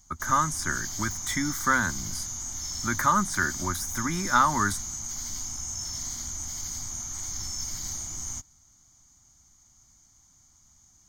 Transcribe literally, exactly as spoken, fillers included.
A concert with two friends. The concert was three hours.